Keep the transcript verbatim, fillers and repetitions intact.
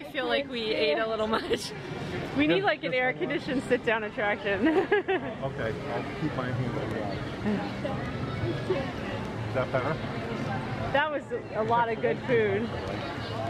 I feel like we ate a little much. We need like an air-conditioned sit-down attraction. Okay, I'll keep my hand on that. Is that better? That was a lot of good food.